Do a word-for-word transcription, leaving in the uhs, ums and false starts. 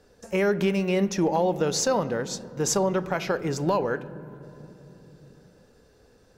air getting into all of those cylinders, the cylinder pressure is lowered.